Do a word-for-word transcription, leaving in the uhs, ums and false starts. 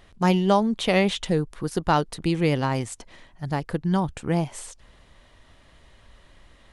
My long-cherished hope was about to be realized, and I could not rest.